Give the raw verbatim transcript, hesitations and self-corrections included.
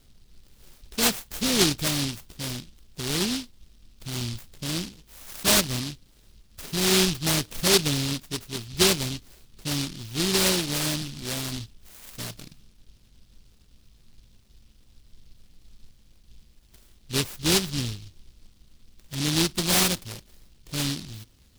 plus two times zero point three times zero point seven times my covariance, which was given, zero point zero one one seven. This gives me, underneath the radical, zero point